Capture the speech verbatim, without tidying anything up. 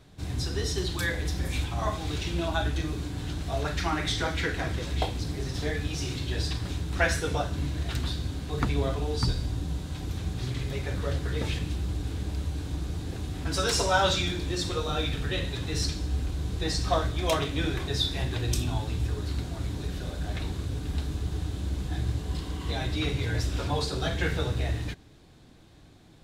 And so this is where it's very powerful that you know how to do electronic structure calculations, because it's very easy to just press the button and look at the orbitals and you can make a correct prediction. And so this allows you, this would allow you to predict that this, this car, you already knew that this end of the Nénol ether was more nucleophilic, I hope. And the idea here is that the most electrophilic end